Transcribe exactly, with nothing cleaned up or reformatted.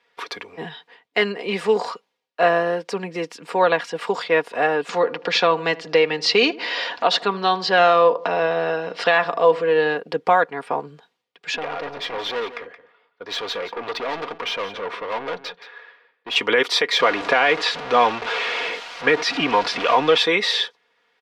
voor te doen. Ja. En je vroeg, uh, toen ik dit voorlegde, vroeg je uh, voor de persoon met dementie. Als ik hem dan zou uh, vragen over de, de partner van de persoon ja, met dementie. Ja, dat is wel zeker. Dat is wel zeker, omdat die andere persoon zo verandert. Dus je beleeft seksualiteit dan met iemand die anders is.